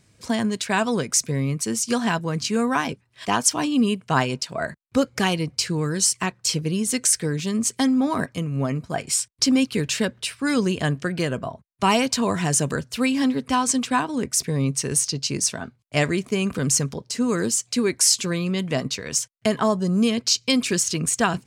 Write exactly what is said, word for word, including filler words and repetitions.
Plan the travel experiences you'll have once you arrive. That's why you need Viator. Book guided tours, activities, excursions, and more in one place to make your trip truly unforgettable. Viator has over three hundred thousand travel experiences to choose from. Everything from simple tours to extreme adventures and all the niche, interesting stuff